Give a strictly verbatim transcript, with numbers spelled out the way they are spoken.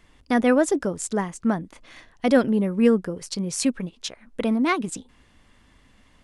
Now there was a ghost last month. I don't mean a real ghost in his supernature, but in a magazine.